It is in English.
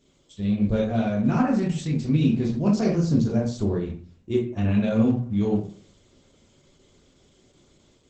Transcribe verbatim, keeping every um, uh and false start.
But uh, not as interesting to me, because once I listened to that story, it, and I know you'll